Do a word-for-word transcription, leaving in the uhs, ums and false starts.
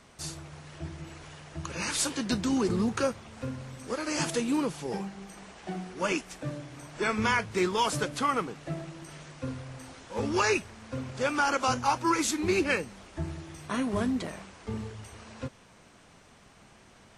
Could it have something to do with Luca? What are they after Yuna for? Wait, they're mad they lost the tournament. Oh wait, they're mad about Operation Mi'ihen. I wonder.